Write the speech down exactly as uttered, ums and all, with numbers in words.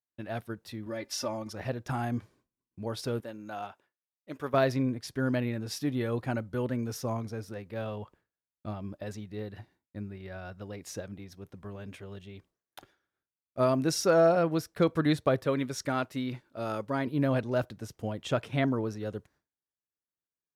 an effort to write songs ahead of time, more so than uh, improvising, experimenting in the studio, kind of building the songs as they go, um, as he did in the uh, the late seventies with the Berlin Trilogy. Um, this uh, was co-produced by Tony Visconti. Uh, Brian Eno had left at this point. Chuck Hammer was the other.